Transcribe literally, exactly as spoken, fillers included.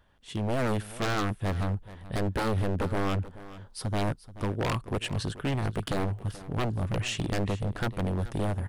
She merely frowned at him and bade him begone, so that the walk which Missus Greenhow began with one lover she ended in company with the other.